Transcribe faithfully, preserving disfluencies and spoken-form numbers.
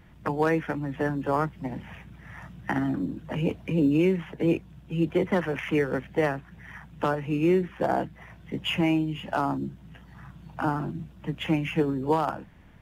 away from his own darkness. And he, he used, he, he did have a fear of death, but he used that to change, um, um, to change who he was.